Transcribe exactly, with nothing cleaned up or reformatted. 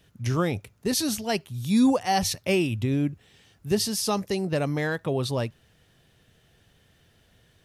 drink. This is like U S A, dude. This is something that America was like,